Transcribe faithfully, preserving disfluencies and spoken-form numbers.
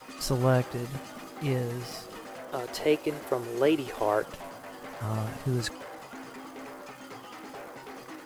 selected is uh, taken from Ladyheart, uh, who is